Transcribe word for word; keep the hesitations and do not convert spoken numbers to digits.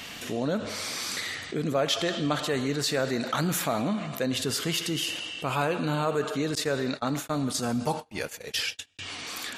wohne. Oeden-Waldstätten macht ja jedes Jahr den Anfang, wenn ich das richtig behalten habe, jedes Jahr den Anfang mit seinem Bockbierfest.